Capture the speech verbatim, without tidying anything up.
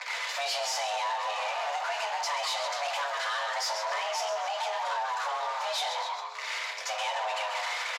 Regency out here, with a quick invitation to become part of this amazing beacon of hope called Vision. Together we can